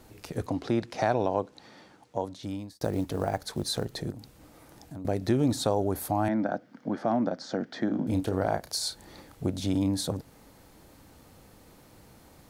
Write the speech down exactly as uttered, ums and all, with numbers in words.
a complete catalog of genes that interacts with S I R two. And by doing so, we find that we found that S I R two interacts with genes of